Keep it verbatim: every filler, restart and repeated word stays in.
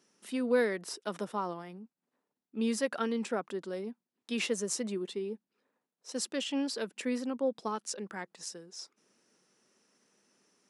Few words of the following: music uninterruptedly, Guiche's assiduity, suspicions of treasonable plots and practices.